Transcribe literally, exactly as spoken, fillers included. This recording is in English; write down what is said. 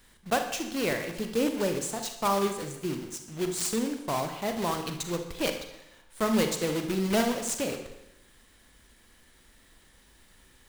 But Tregear, if he gave way to such follies as these, would soon fall headlong into a pit from which there would be no escape.